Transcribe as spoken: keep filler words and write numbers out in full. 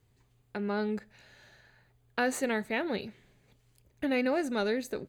among us in our family. And I know as mothers that